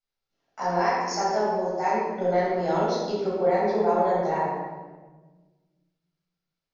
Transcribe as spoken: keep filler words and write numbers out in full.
El gat salta al voltant donant miols i procurant trobar una entrada.